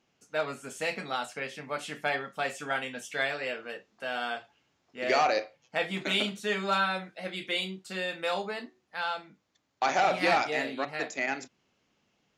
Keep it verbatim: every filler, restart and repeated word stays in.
that was the second last question. What's your favourite place to run in Australia? But uh, yeah, you got it. Have you been to um, Have you been to Melbourne? Um, I have, yeah, yeah, and run the Tans.